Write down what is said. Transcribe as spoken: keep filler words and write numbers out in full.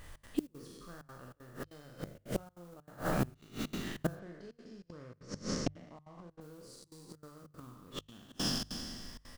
He was proud of her delicate, flower-like beauty, of her dainty waists, and all her little schoolgirl accomplishments.